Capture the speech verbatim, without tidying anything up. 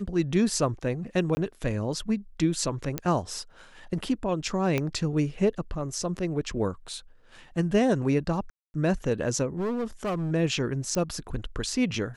simply do something, and when it fails, we do something else, and keep on trying till we hit upon something which works. And then we adopt the method as a rule of thumb measure in subsequent procedure,